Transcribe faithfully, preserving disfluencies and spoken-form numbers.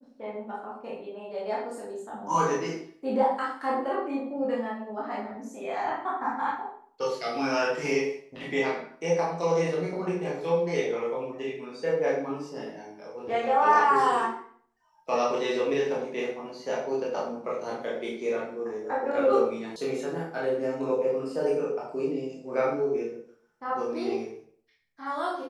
Dan bakal kayak gini, jadi aku sebisa Oh, mungkin jadi tidak akan tertipu denganmu, wahai manusia. terus kamu berarti di pihak ya kamu kalau jadi zombie kamu di pihak zombie ya, kalau kamu jadi manusia pihak manusia ya nggak boleh. Ya Kalau aku sih iyalah. kalau aku jadi zombie tetap di pihak manusia, aku tetap mempertahankan pikiranku gitu. Bukan Aduh. zombinya. Misalnya ada yang mengganggu manusia, gitu, aku ini mengganggu gitu. Tapi zombinya gitu. Kalau kita